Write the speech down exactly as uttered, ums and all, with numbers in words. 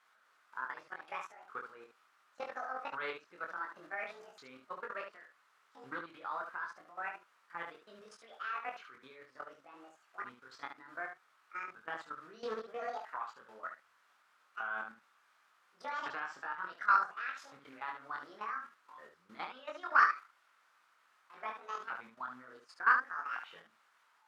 Uh, I just want to address it quickly. Typical open rates, people are talking conversions. See, open rates are really be all across the board. Kind of the industry average for years has always been this twenty percent number. Um, but that's really, really across the board. Um, I was asked about how many calls to action can you add in one email? As many as you want. I recommend having one really strong call to action